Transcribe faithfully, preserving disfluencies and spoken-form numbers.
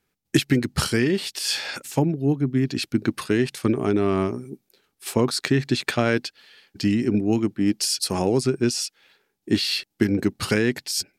Ich bin geprägt vom Ruhrgebiet, ich bin geprägt von einer Volkskirchlichkeit, die im Ruhrgebiet zu Hause ist. Ich bin geprägt